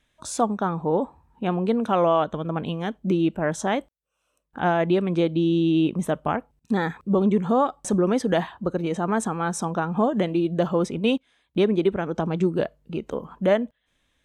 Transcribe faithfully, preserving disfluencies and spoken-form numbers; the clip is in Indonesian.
Song Kang-ho, yang mungkin kalau teman-teman ingat di Parasite, uh, dia menjadi mister Park. Nah, Bong Joon-ho sebelumnya sudah bekerja sama sama Song Kang-ho, dan di The Host ini dia menjadi peran utama juga gitu. Dan